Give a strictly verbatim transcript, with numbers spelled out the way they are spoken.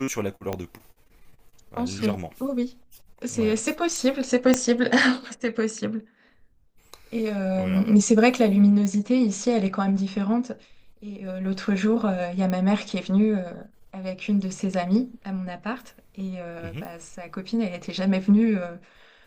peu sur la couleur de peau. Enfin, pense, oui. légèrement. Oui, oui. C'est Ouais. c'est possible, c'est possible, c'est possible. Et, euh, Voilà. mais c'est vrai que la luminosité ici, elle est quand même différente. Et euh, l'autre jour, euh, il y a ma mère qui est venue euh, avec une de ses amies à mon appart. Et euh, Mhm. bah, sa copine, elle n'était jamais venue. euh,